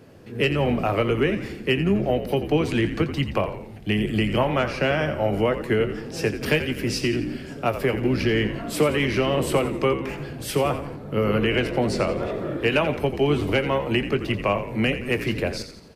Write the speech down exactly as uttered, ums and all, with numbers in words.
Énorme à relever. Et nous, on propose les petits pas. Les, les grands machins, on voit que c'est très difficile à faire bouger soit les gens, soit le peuple, soit euh, les responsables. Et là, on propose vraiment les petits pas, mais efficaces.